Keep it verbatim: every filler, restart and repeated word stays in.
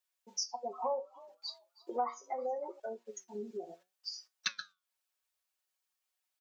Let's have a whole pot. Last alone over twenty minutes.